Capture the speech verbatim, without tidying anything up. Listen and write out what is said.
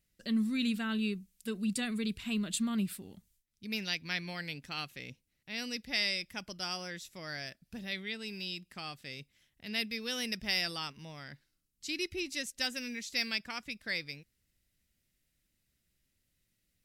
and really value that we don't really pay much money for. You mean like my morning coffee? I only pay a couple dollars for it, but I really need coffee, and I'd be willing to pay a lot more. G D P just doesn't understand my coffee craving.